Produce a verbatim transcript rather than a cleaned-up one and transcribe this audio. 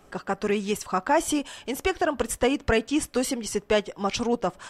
которые есть в Хакасии, инспекторам предстоит пройти сто семьдесят пять маршрутов.